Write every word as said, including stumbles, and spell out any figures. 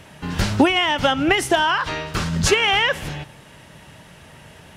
We have uh, Mister Jeff